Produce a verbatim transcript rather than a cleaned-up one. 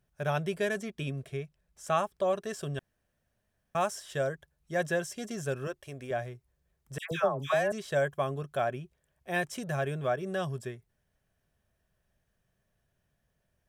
रांदीगर जी टीम खे साफ़ तौर ते सुञाणण लाइ ख़ासि शर्ट या जर्सीअ जी ज़रूरत थींदी आहे, जेका अंपायर जी शर्ट वांगुरु कारी ऐं अछी धारियुनि वारी न हुजे।